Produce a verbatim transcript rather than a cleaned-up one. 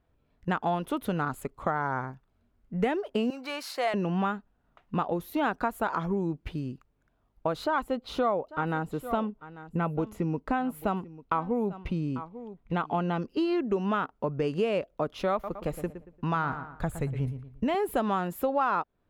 na ɔntoto no ase koraa. Dem enyigye hyɛ no ma ma osua akasa ahorow pii. Ɔhyɛ ase kyerɛw anansesam na botimukansam ahorow pii na ɔnam ido ma ɔbɛyɛ ɔkyerɛwfo kɛse ma kasadwin. Ne nsamansewa